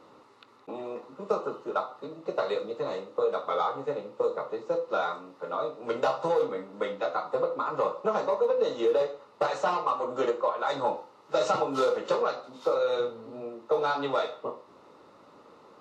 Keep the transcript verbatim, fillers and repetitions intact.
Chúng tôi thực sự đọc cái, cái tài liệu như thế này, tôi đọc bài báo như thế này, tôi cảm thấy rất là, phải nói mình đọc thôi mình mình đã cảm thấy bất mãn rồi. Nó phải có cái vấn đề gì ở đây? Tại sao mà một người được gọi là anh hùng? Tại sao một người phải chống lại uh, công an như vậy?